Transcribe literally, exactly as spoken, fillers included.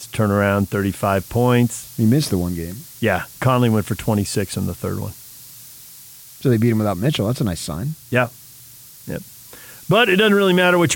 turnaround, thirty-five points. He missed the one game. Yeah. Conley went for twenty-six in the third one. So they beat him without Mitchell. That's a nice sign. Yeah. Yep. But it doesn't really matter what